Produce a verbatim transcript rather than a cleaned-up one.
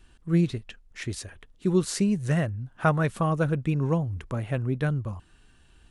"Read it," she said. "You will see then how my father had been wronged by Henry Dunbar."